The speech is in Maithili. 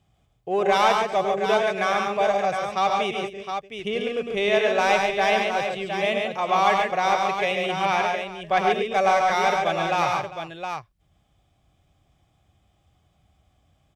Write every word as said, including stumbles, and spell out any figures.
ओ राज कपूरक नाम पर स्थापित film fair life time achievement award प्राप्त कयनिहार पहिल कलाकार बनलाह।